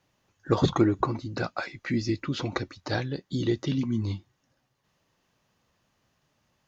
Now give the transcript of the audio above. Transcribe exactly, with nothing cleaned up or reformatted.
Lorsque le candidat a épuisé tout son capital, il est éliminé.